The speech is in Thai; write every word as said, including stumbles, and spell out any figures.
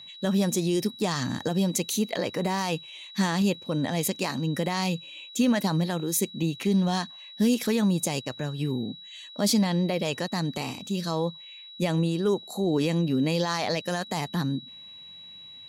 เราพยายามจะยื้อทุกอย่างเราพยายามจะคิดอะไรก็ได้หาเหตุผลอะไรสักอย่างนึงก็ได้ที่มาทำให้เรารู้สึกดีขึ้นว่าเฮ้ยเขายังมีใจกับเราอยู่เพราะฉะนั้นใดๆก็ตามแต่ที่เขายังมีรูปคู่ยังอยู่ในไลน์อะไรก็แล้วแต่ตาม